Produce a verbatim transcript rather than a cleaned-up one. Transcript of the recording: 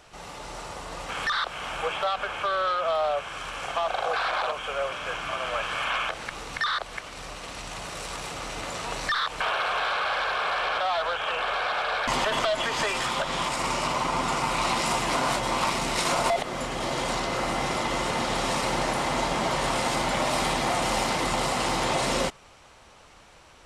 We're stopping for uh, possible signal surveillance on the way. Alright, we're received. Dispatch received.